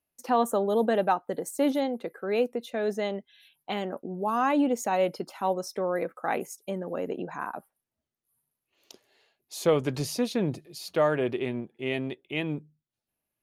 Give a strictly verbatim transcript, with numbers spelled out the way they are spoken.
tell us a little bit about the decision to create The Chosen and why you decided to tell the story of Christ in the way that you have. So the decision started in in in